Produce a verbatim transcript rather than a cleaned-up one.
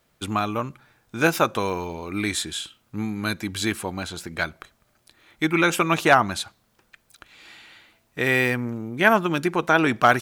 μάλλον δεν θα το λύσεις με την ψήφο μέσα στην κάλπη. Ή τουλάχιστον όχι άμεσα. Ε, για να δούμε τίποτα άλλο υπάρχει